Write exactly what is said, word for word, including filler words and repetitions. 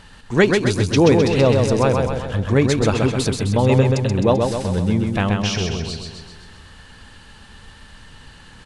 Great was the joy that hailed his arrival, and great were the hopes of emolument and wealth on the new-found shores.